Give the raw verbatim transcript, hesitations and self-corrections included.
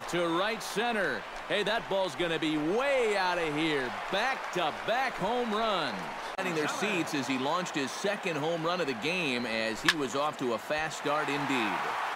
To right center. Hey, that ball's going to be way out of here. Back-to-back home runs. Their seats as he launched his second home run of the game as he was off to a fast start indeed.